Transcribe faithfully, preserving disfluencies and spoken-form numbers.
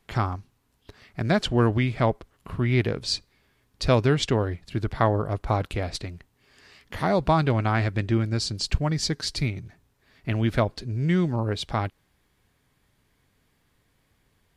com. And that's where we help creatives tell their story through the power of podcasting. Kyle Bondo and I have been doing this since twenty sixteen, and we've helped numerous podcasts.